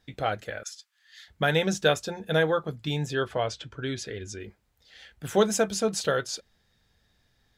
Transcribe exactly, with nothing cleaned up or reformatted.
podcast. My name is Dustin, and I work with Dean Zierfoss to produce A to Z. Before this episode starts,